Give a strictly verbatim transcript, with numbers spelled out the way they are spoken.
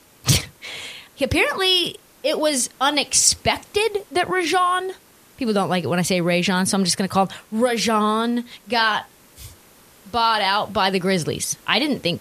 Apparently, it was unexpected that Rajon, people don't like it when I say Rajon, so I'm just going to call him Rajon, got bought out by the Grizzlies. I didn't think